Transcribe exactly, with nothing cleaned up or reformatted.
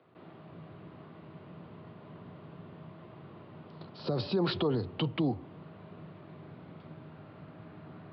Совсем что ли, туту?